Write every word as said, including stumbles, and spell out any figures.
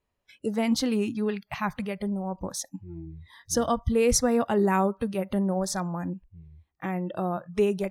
eventually you will have to get to know a person. Mm. So a place where you're allowed to get to know someone mm. and uh, they get